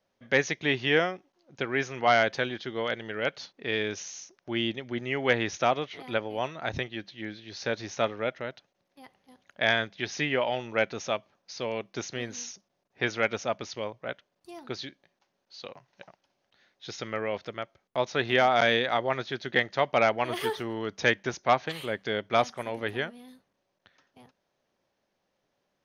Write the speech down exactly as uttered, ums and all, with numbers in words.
Basically here, the reason why I tell you to go enemy red is we we knew where he started, yeah, level one. I think you you you said he started red, right? Yeah, yeah. And you see your own red is up, so this means mm-hmm. his red is up as well, right? Yeah. Because you, so yeah, just a mirror of the map. Also here, I I wanted you to gank top, but I wanted you to take this pathing, like the blast cone over here. Yeah.